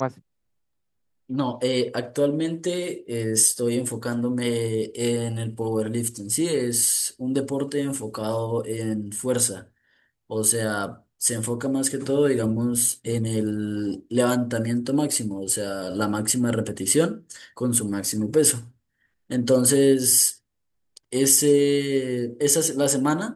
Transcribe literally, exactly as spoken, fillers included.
Más- No, eh, actualmente eh, estoy enfocándome en el powerlifting. Sí, es un deporte enfocado en fuerza. O sea, se enfoca más que todo, digamos, en el levantamiento máximo, o sea, la máxima repetición con su máximo peso. Entonces, ese, esa es la semana.